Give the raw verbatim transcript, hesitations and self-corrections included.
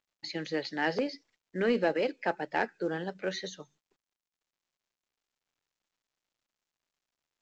les dels nazis, no hi va haver cap atac durant la processó.